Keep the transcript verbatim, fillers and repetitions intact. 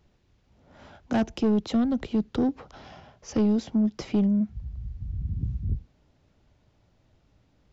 гадкий утенок ютуб союзмультфильм